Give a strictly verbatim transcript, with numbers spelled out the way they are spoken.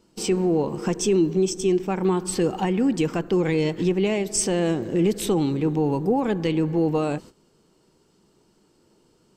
Всего хотим внести информацию о людях, которые являются лицом любого города, любого